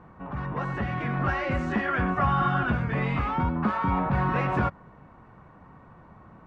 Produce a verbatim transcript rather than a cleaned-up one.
What's taking place here in front of me?